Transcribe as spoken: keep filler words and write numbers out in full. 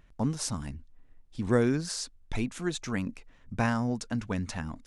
on the sign. He rose, paid for his drink, bowed, and went out.